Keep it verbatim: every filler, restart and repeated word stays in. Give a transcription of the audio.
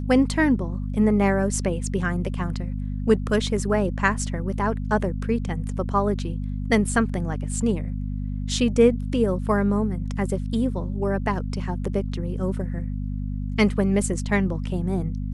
when Turnbull, in the narrow space behind the counter, would push his way past her without other pretense of apology than something like a sneer, she did feel for a moment as if evil were about to have the victory over her. And when Missus Turnbull came in,